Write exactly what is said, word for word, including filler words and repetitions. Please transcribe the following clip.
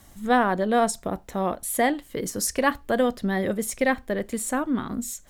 värdelös på att ta selfies och skrattade åt mig och vi skrattade tillsammans.